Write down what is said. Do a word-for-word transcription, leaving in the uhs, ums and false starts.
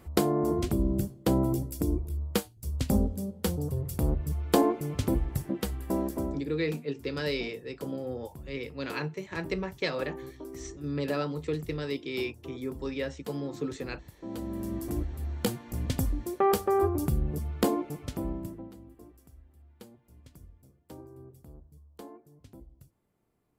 Yo creo que el, el tema de, de cómo, eh, bueno, antes, antes más que ahora, me daba mucho el tema de que, que yo podía así como solucionar.